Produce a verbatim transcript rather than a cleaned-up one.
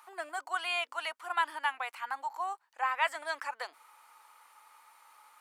नोंनो गले गले फोरमान होनांबाय थानांगौखौ रागा जोंनो ओंखारदों।